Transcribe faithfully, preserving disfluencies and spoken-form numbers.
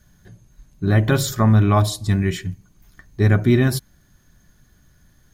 "Letters from a Lost Generation": Their appearance